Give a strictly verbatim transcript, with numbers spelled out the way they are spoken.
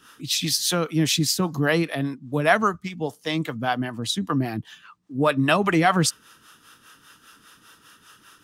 she's so, you know, she's so great. And whatever people think of Batman versus Superman, what nobody ever